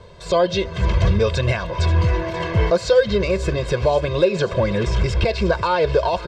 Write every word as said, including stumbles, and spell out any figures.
Sergeant Milton Hamilton. A surge in incidents involving laser pointers is catching the eye of the officer.